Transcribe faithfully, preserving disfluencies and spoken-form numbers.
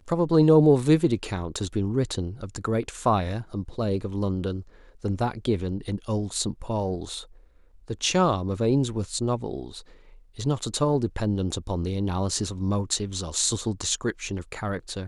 Probably no more vivid account has been written of the Great Fire and Plague of London than that given in Old Saint Paul's. The charm of Ainsworth's novels is not at all dependent upon the analysis of motives or subtle description of character.